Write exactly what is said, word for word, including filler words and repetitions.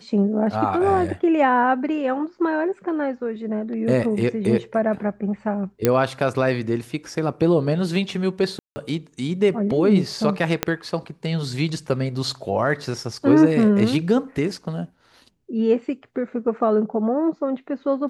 Eu acho que Ah, toda live é. que ele abre é um dos maiores canais hoje, né, do É, YouTube, eu, se a gente eu, parar pra pensar. eu acho que as lives dele ficam, sei lá, pelo menos vinte mil pessoas. E, e Olha depois, só isso. que a repercussão que tem os vídeos também dos cortes, essas coisas, é, é Uhum. gigantesco, né? E esse que perfil que eu falo em comum são de pessoas